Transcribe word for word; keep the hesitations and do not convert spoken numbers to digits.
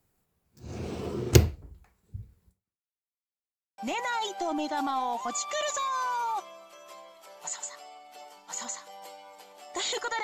寝ないと目玉をこちくるぞ。おそうさん、おそうさん。ということで